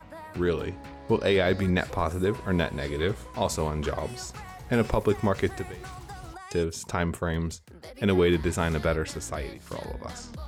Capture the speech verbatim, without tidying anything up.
Really? Will A I be net positive or net negative, also on jobs? And a public market debate, timeframes, and a way to design a better society for all of us.